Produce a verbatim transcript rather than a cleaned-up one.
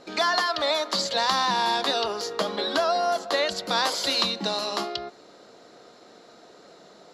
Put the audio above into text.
Regálame tus labios, dámelos despacito.